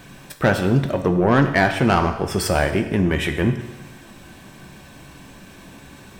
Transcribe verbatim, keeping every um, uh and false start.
President of the Warren Astronomical Society in Michigan,